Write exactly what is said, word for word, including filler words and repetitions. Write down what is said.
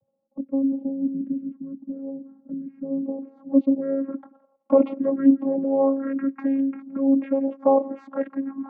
But knowing the law entertains no jealous thought respecting him.